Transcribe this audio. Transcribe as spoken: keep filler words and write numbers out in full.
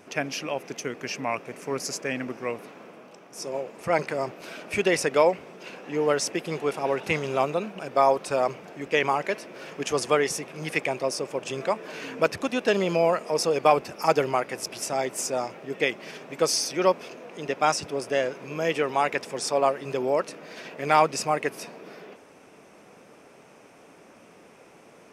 potential of the Turkish market for sustainable growth? So, Frank, uh, a few days ago, you were speaking with our team in London about um, U K market, which was very significant also for Jinko. But could you tell me more also about other markets besides uh, U K? Because Europe, in the past, it was the major market for solar in the world, and now this market